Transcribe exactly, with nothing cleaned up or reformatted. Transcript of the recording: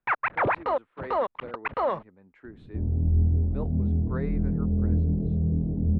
Because he was afraid Claire would find him intrusive, Milt was grave in her presence.